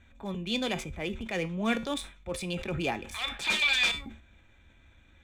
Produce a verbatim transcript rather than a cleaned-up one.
escondiendo las estadísticas de muertos por siniestros viales.